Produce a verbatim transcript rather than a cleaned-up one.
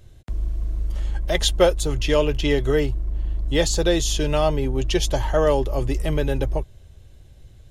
Experts of geology agree. Yesterday's tsunami was just a herald of the imminent apocalypse.